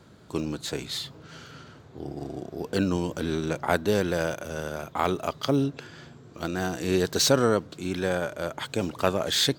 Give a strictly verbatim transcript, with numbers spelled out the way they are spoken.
يكون متسيس، وأنه العدالة على الأقل أنا يتسرب إلى أحكام القضاء الشك